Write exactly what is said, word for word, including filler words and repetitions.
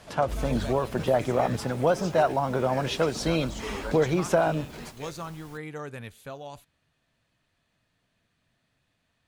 tough things were for Jackie Robinson. It wasn't that long ago. I want to show a scene where he's um was on your radar, then it fell off.